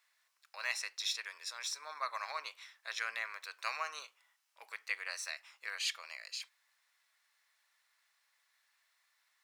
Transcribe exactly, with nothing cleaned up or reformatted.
をね設置してるんで、その質問箱の方にラジオネームとともに送ってください。よろしくお願いします。